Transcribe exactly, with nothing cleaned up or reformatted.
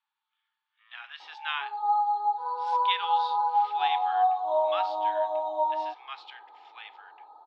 Now this is not Skittles flavored mustard. This is mustard flavored